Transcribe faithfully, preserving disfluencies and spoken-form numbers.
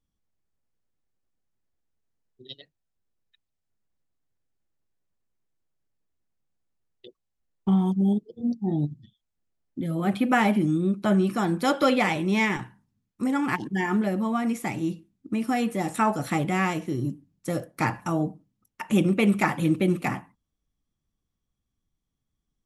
อ๋อเดี๋ยวอธิบายถึงตอนนี้ก่อนเจ้าตัวใหญ่เนี่ยไม่ต้องอาบน้ำเลยเพราะว่านิสัยไม่ค่อยจะเข้ากับใครได้คือจะกัดเอาเห็นเป็นกัดเห็นเป็นกัด